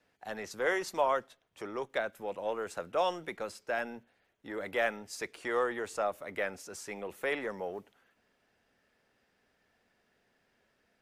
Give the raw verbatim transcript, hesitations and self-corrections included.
And it's very smart to look at what others have done, because then you again secure yourself against a single failure mode.